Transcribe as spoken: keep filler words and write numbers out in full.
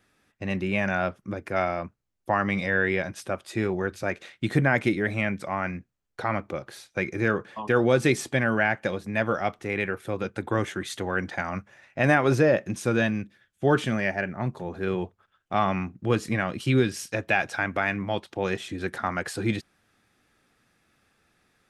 in Indiana, like a farming area and stuff too, where it's like you could not get your hands on comic books. Like there oh. there was a spinner rack that was never updated or filled at the grocery store in town, and that was it. And so then fortunately I had an uncle who um was, you know, he was at that time buying multiple issues of comics, so he just